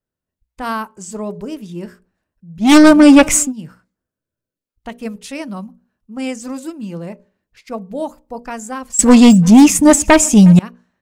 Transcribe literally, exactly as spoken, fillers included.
та зробив їх білими, як сніг. Таким чином, ми зрозуміли, що Бог показав своє дійсне спасіння